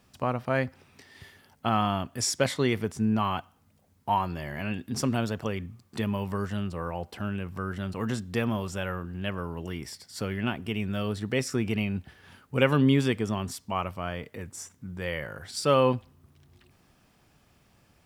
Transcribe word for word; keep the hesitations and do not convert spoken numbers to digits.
Spotify, uh, especially if it's not on there. And, and sometimes I play demo versions or alternative versions or just demos that are never released. So you're not getting those. You're basically getting whatever music is on Spotify, it's there. So